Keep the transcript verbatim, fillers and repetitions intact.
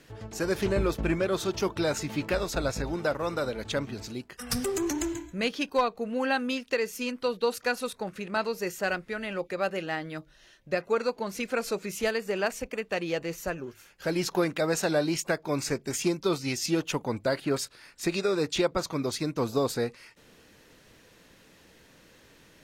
Se definen los primeros ocho clasificados a la segunda ronda de la Champions League. México acumula mil trescientos dos casos confirmados de sarampión en lo que va del año, de acuerdo con cifras oficiales de la Secretaría de Salud. Jalisco encabeza la lista con setecientos dieciocho contagios, seguido de Chiapas con doscientos doce,